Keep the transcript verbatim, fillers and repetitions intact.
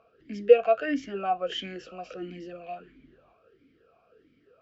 сбер какая сильна больше нет смысла на земле